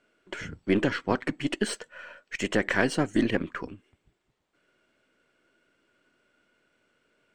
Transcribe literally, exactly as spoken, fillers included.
Wintersportgebiet ist, steht der Kaiser-Wilhelm-Turm.